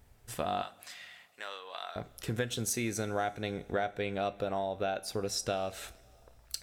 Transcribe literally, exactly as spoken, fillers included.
uh, you know, uh, convention season wrapping wrapping up and all of that sort of stuff.